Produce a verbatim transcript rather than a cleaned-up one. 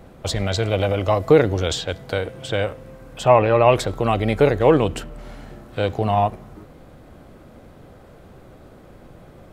Sinna sellele veel ka kõrguses, et see saal ei ole algselt kunagi nii kõrge olnud, kuna